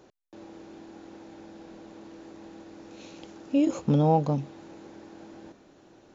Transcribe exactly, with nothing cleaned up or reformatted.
их много